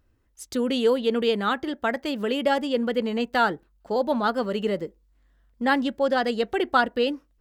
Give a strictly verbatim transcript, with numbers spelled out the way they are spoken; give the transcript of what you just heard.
Studio என்னுடைய நாட்டில் படத்தை வெளியிடாது என்பதை நினைத்தால் கோபமாக வருகிறது. நான் இப்போது அதை எப்படிப் பார்ப்பேன்?